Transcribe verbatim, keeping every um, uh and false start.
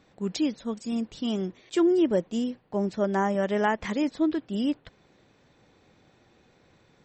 구지 촉진 팀 중립어디 공천나 열라 다리 손도디